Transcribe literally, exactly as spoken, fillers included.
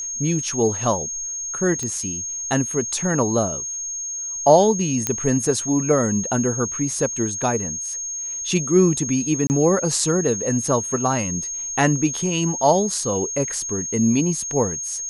mutual help, courtesy, and fraternal love. All these the Princess Wu learned under her preceptor's guidance. She grew to be even more assertive and self-reliant, and became also expert in many sports,